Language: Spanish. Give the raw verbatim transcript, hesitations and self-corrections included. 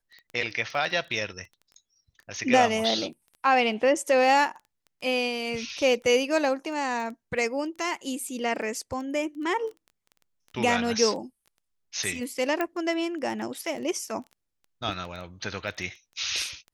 El que falla pierde. Así que Dale, vamos. dale. A ver, entonces te voy a... eh, que te digo la última pregunta y si la respondes mal, Tú gano ganas. yo. Si Sí. usted la responde bien, gana usted. ¿Listo? No, no, bueno, te toca a ti.